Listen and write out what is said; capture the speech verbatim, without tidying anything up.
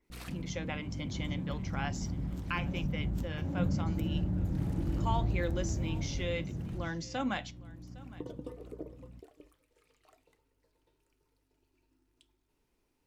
to show that intention and build trust. I think that the folks on the call here listening should learn so much. Learn so much.